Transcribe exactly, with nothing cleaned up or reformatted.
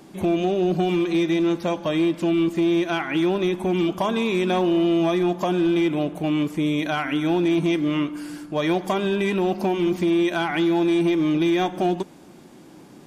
كُمُوهُمْ إِذِ الْتَقَيْتُمْ فِي أَعْيُنِكُمْ قَلِيلًا وَيُقَلِّلُكُمْ فِي أَعْيُنِهِمْ وَيُقَلِّلُكُمْ فِي أَعْيُنِهِمْ لِيَقْضُوا